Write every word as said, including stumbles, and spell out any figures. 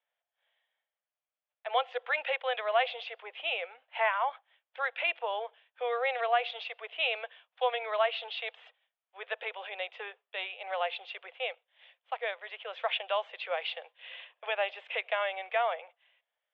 and wants to bring people into relationship with him. How? Through people who are in relationship with him, forming relationships with the people who need to be in relationship with him. It's like a ridiculous Russian doll situation where they just keep going and going.